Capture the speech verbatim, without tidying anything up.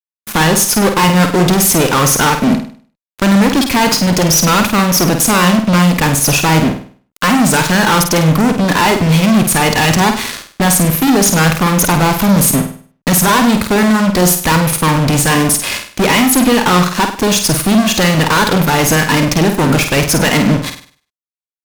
falls zu einer Odyssee ausarten. Von der Möglichkeit, mit dem Smartphone zu bezahlen, mal ganz zu schweigen. Eine Sache aus dem guten alten Handy-Zeitalter lassen viele Smartphones aber vermissen. Es war die Krönung des Dumbphone-Designs, die einzige auch haptisch zufriedenstellende Art und Weise, ein Telefongespräch zu beenden.